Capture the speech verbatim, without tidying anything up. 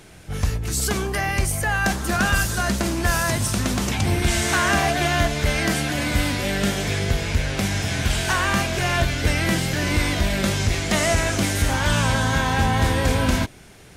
Some days are dark like the nights. I get this feeling, I get this feeling every time.